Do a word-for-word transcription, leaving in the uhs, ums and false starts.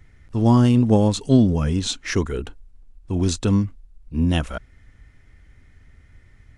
The wine was always sugared, the wisdom never.